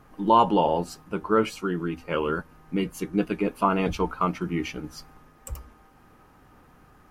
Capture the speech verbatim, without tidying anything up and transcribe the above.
Loblaws, the grocery retailer, made significant financial contributions.